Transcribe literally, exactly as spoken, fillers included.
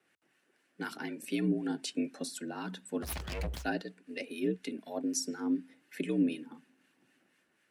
Nach einem viermonatigen Postulat wurde sie eingekleidet und erhielt den Ordensnamen Philomena.